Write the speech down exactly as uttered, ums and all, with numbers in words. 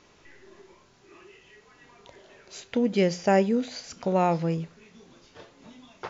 студия союз с клавой